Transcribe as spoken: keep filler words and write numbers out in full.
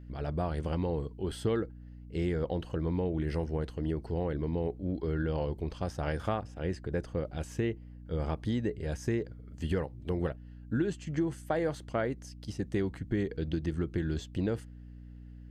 bah, la barre est vraiment euh, au sol. Et euh, entre le moment où les gens vont être mis au courant et le moment où euh, leur contrat s'arrêtera, ça risque d'être assez euh, rapide et assez violent. Donc voilà. Le studio Firesprite, qui s'était occupé de développer le spin-off,